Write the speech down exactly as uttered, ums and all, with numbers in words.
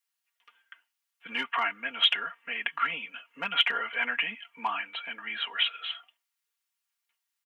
The new Prime Minister made Green Minister of Energy, Mines and Resources.